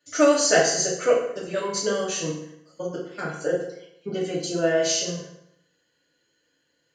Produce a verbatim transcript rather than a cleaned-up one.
This process is a crux of Jung's notion called the path of individuation.